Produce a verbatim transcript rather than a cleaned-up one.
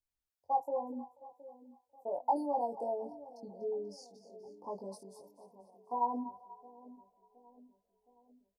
platform for anyone out there to use podcasters. Um,